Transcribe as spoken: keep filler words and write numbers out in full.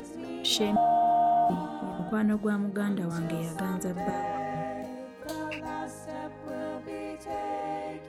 Shemi mukwano gwa muganda wange yaganza bbaawa.